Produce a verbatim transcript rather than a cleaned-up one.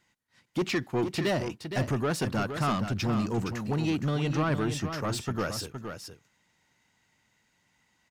Get your quote, Get your today, quote today at Progressive dot com to join the over twenty-eight million drivers who trust Progressive.